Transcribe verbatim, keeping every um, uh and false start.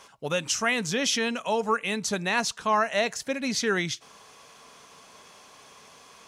Well, then transition over into NASCAR Xfinity Series.